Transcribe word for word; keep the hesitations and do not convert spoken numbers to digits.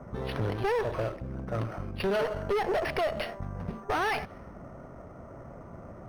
Yeah. Like that. Done. See that? Yeah, looks good. Right.